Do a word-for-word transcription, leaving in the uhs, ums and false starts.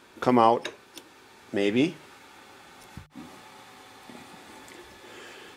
come out, maybe.